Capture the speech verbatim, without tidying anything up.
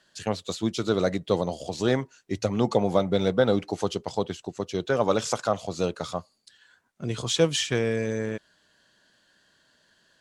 צריכים לעשות את הסוויץ' הזה ולהגיד, טוב, אנחנו חוזרים, התאמנו כמובן בין לבין, היו תקופות שפחות, יש תקופות שיותר, אבל איך שחקן חוזר ככה? אני חושב ש...